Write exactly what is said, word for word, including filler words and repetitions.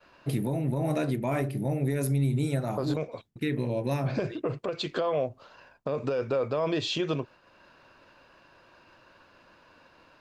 que vão, vão andar de bike, vão ver as menininhas na Fazer rua, um, que blá blá blá. praticar um, dar, dar dar uma mexida no